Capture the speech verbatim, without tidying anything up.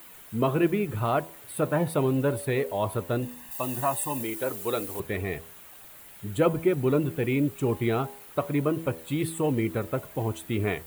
मगरबी घाट सतह समंदर से औसतन पंद्रह सौ मीटर बुलंद होते हैं, जबकि बुलंद तरीन चोटियाँ तकरीबन पच्चीस सौ मीटर तक पहुँचती हैं।